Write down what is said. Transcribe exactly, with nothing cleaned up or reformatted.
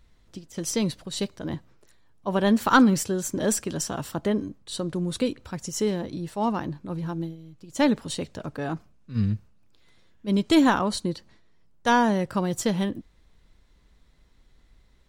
digitaliseringsprojekterne, og hvordan forandringsledelsen adskiller sig fra den, som du måske praktiserer i forvejen, når vi har med digitale projekter at gøre. Mm. Men i det her afsnit, der kommer jeg til at have